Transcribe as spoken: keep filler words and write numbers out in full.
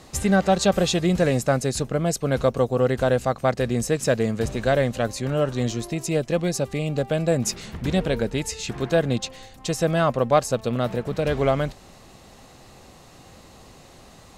Stina Tarcea, președintele Instanței Supreme, spune că procurorii care fac parte din secția de investigare a infracțiunilor din justiție trebuie să fie independenți, bine pregătiți și puternici. C S M a aprobat săptămâna trecută regulament